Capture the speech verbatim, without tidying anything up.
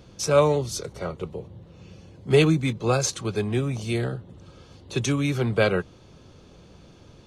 ourselves accountable. May we be blessed with a new year to do even better.